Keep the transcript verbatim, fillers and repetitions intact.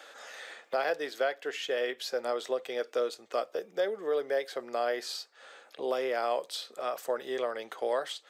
Now I had these vector shapes, and I was looking at those and thought that they would really make some nice layouts uh, for an e-learning course.